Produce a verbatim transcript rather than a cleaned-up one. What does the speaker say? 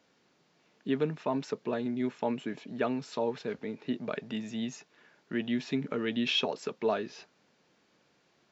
even farms supplying new farms with young sows have been hit by disease reducing already short supplies